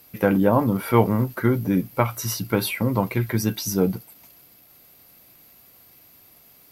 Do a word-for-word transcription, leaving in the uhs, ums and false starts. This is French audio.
Les Italiens ne feront que des participations dans quelques épisodes.